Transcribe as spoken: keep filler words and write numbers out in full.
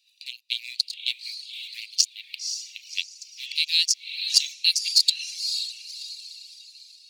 Hey guys, so that's what's